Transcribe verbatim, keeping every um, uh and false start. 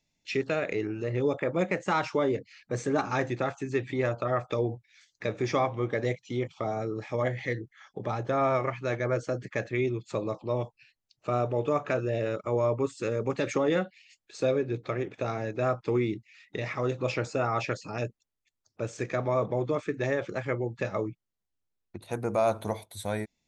شتاء اللي هو كمان كانت ساعة شوية، بس لا عادي تعرف تنزل فيها، تعرف تعوم. كان في شعاب مرجانية كتير فالحوار حلو. وبعدها رحنا جبل سانت كاترين وتسلقناه. فالموضوع كان هو بص متعب شوية، بسبب إن الطريق بتاع دهب طويل، يعني حوالي اتناشر ساعة عشر ساعات. بس كان موضوع في النهاية في الآخر ممتع أوي. بتحب بقى تروح تصيف